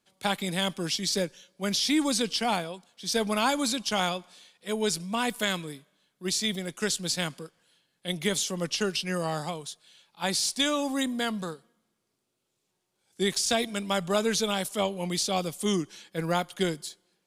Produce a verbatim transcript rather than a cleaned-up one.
packing hampers. She said, when she was a child, she said, when I was a child, it was my family receiving a Christmas hamper and gifts from a church near our house. I still remember the excitement my brothers and I felt when we saw the food and wrapped goods